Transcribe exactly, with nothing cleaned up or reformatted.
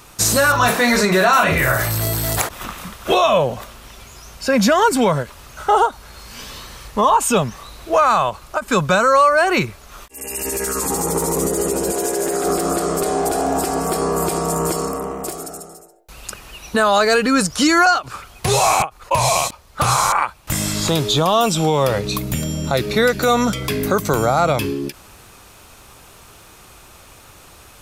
Snap my fingers and get out of here. Whoa! Saint John's wort. Awesome. Wow, I feel better already. Now all I gotta do is gear up. Saint John's wort. Hypericum perforatum.